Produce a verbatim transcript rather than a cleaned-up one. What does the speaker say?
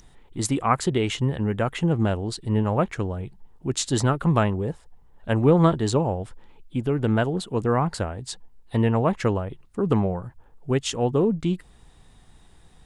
is the oxidation and reduction of metals in an electrolyte which does not combine with, and will not dissolve, either the metals or their oxides, and an electrolyte, furthermore, which, although de